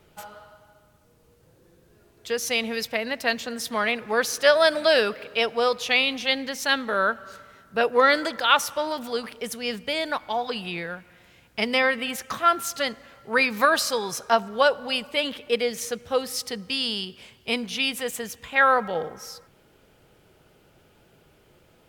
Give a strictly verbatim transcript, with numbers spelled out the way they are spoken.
Just seeing who was paying attention this morning. We're still in Luke. It will change in December, but we're in the Gospel of Luke as we have been all year. And there are these constant reversals of what we think it is supposed to be in Jesus' parables.